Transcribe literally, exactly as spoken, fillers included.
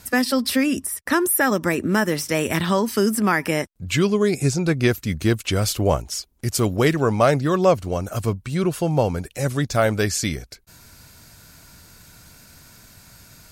special treats. Come celebrate Mother's Day at Whole Foods Market. Jewelry isn't a gift you give just once. It's a way to remind your loved one of a beautiful moment every time they see it.